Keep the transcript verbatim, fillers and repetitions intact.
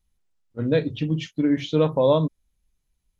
Önüne iki buçuk lira üç lira falan